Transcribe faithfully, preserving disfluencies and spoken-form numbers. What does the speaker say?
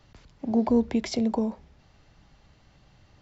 гугл пиксель го